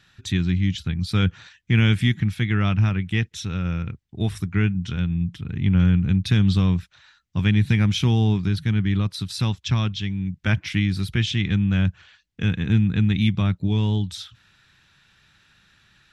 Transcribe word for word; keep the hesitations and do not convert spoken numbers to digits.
is a huge thing. So, you know, if you can figure out how to get uh, off the grid and, you know, in, in terms of, of anything, I'm sure there's going to be lots of self-charging batteries, especially in the, in, in the e-bike world.